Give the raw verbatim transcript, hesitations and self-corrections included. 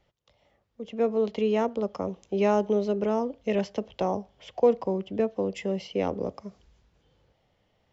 у тебя было три яблока, я одно забрал и растоптал, сколько у тебя получилось яблоко?